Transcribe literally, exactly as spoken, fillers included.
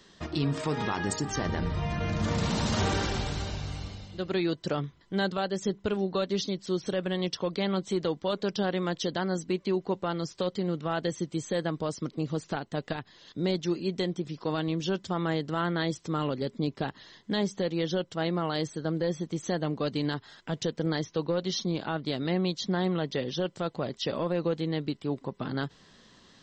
Info dvadeset sedam. Dobro jutro. Na dvadeset prvu godišnjicu srebreničkog genocida u Potočarima će danas biti ukopano sto dvadeset sedam posmrtnih ostataka. Među identifikovanim žrtvama je dvanaest maloljetnika. Najstarija žrtva imala je sedamdeset sedam godina, a četrnaestogodišnji Avdija Memić najmlađa je žrtva koja će ove godine biti ukopana.